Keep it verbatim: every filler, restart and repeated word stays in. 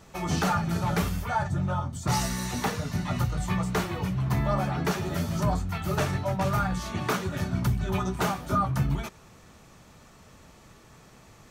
shining on platinum side. I took her to my studio, but I got it in cross. So let it on my life, she feeling. We get with the drop top.